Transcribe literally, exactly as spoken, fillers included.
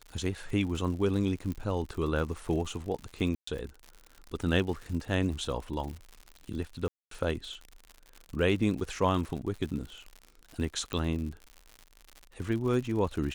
as if he was unwillingly compelled to allow the force of what the king said, but unable to contain himself long, he lifted up his face, radiant with triumphant wickedness, and exclaimed, "Every word you utter is